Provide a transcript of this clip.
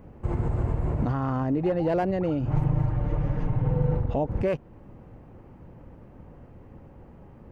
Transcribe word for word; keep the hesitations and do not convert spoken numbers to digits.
Nah, ini dia nih jalannya nih. Oke.